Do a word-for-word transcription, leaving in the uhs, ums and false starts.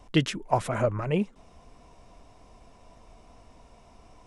Did you offer her money?